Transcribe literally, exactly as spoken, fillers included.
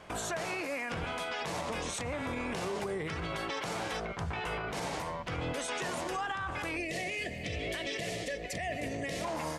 saying, don't you send me away. It's just what I'm feeling. I got to tell you now.